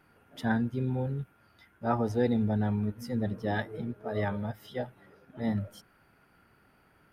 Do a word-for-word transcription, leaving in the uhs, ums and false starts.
Chandy Moon bahoze baririmbana mu itsinda rya Empire Mafia Band.